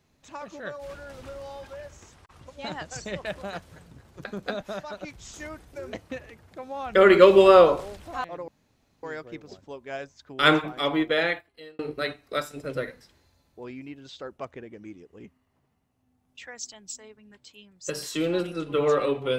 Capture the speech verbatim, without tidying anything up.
Taco sure. Bell order in the middle of all this? Yes. Fucking shoot them. Come on. Cody, go below. Oh, don't worry, I'll keep us afloat, guys. It's cool. I'm. It's I'll be back in like less than ten seconds. Well, you needed to start bucketing immediately. Tristan saving the team. As soon as the door opens.